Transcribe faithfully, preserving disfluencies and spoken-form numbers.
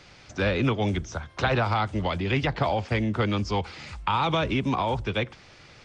Erinnerung gibt es da Kleiderhaken, wo alle ihre Jacke aufhängen können und so. Aber eben auch direkt